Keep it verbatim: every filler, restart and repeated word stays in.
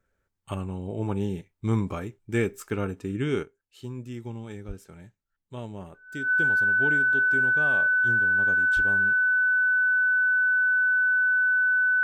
あの、主にムンバイで作られているヒンディー語の映画ですよね。まあまあ、って言ってもそのボリウッドっていうのがインドの中で一番